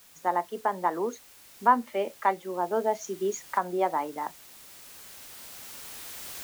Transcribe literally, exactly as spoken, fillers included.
de l'equip andalús van fer que el jugador decidís canviar d'aires.